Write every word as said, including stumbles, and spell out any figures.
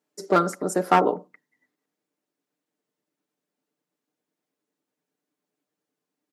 planos que você falou.